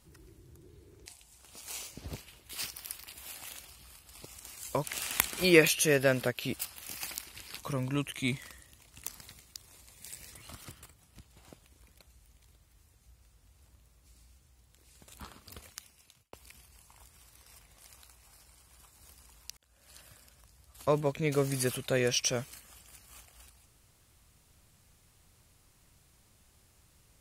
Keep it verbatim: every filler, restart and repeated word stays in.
O, i jeszcze jeden taki krąglutki. Obok niego widzę tutaj jeszcze